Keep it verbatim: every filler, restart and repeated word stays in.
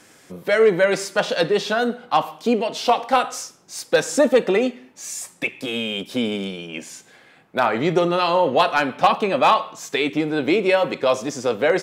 Very, very special edition of keyboard shortcuts, specifically sticky keys. Now, if you don't know what I'm talking about, stay tuned to the video because this is a very